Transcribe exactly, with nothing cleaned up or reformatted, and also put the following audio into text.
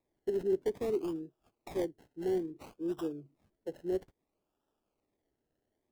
It is located in Piedmont region, Submit